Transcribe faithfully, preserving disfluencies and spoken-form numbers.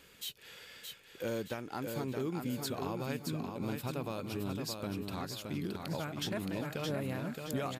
Äh, dann anfangen, äh, dann irgendwie anfangen, zu, irgendwie arbeiten. zu arbeiten. Mein Vater war Journalist beim Tagesspiegel, auch Chefredakteur, ja. Ja,